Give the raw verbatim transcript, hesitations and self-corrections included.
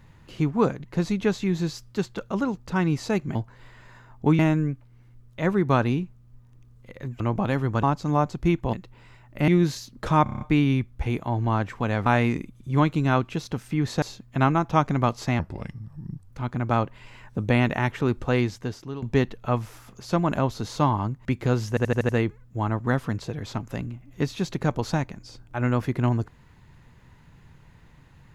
He would, because he just uses just a little tiny segment. Well, and everybody, I don't know about everybody, lots and lots of people, and use, copy, pay homage, whatever, by yoinking out just a few sets. And I'm not talking about sampling. I'm talking about the band actually plays this little bit of someone else's song because they, they, they want to reference it or something. It's just a couple seconds. I don't know if you can own the...